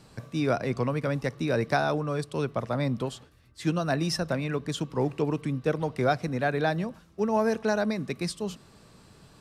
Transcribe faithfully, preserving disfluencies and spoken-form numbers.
activa, económicamente activa de cada uno de estos departamentos, si uno analiza también lo que es su Producto Bruto Interno que va a generar el año, uno va a ver claramente que estos